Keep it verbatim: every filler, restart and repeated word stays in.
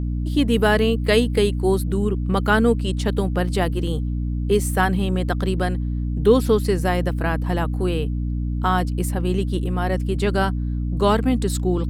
की दीवारें कई कई कोस दूर मकानों की छतों पर जा गिरीं। इस सानहे में तकरीबन दो सौ से ज़ायद अफराद हलाक हुए। आज इस हवेली की इमारत की जगह गवर्नमेंट स्कूल